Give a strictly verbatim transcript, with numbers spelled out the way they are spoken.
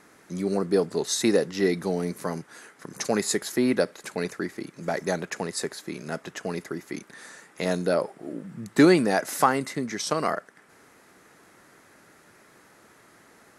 You want to be able to see that jig going from, from twenty-six feet up to twenty-three feet, and back down to twenty-six feet, and up to twenty-three feet. And uh, doing that fine-tunes your sonar.